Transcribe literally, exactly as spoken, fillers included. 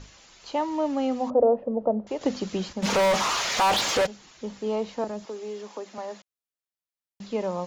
Чем мы моему хорошему конфету типичный про парсер, если я еще раз увижу хоть мою Кирова